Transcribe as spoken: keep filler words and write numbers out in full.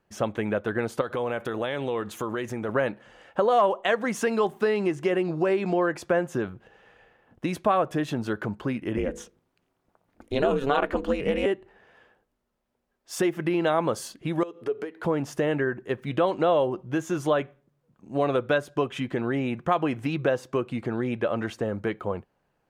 something that they're going to start going after landlords for raising the rent. Hello, every single thing is getting way more expensive. These politicians are complete idiots. You know who's not a complete idiot? Saifedean Ammous. He wrote The Bitcoin Standard. If you don't know, this is like one of the best books you can read, probably the best book you can read to understand Bitcoin.